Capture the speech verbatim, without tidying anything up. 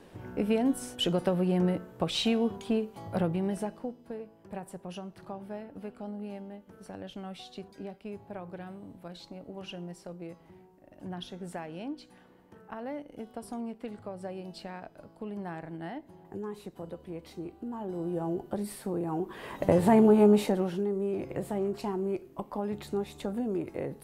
Więc przygotowujemy posiłki, robimy zakupy, prace porządkowe wykonujemy w zależności jaki program właśnie ułożymy sobie naszych zajęć. Ale to są nie tylko zajęcia kulinarne. Nasi podopieczni malują, rysują, zajmujemy się różnymi zajęciami okolicznościowymi,